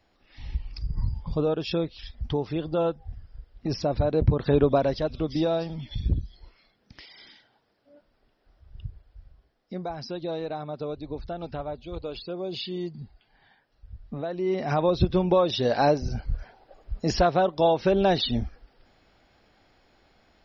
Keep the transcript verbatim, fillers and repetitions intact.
خدا رو شکر توفیق داد این سفر پرخیر و برکت رو بیایم. این بحثا که آقای رحمت آبادی گفتن رو توجه داشته باشید، ولی حواستون باشه از این سفر غافل نشیم.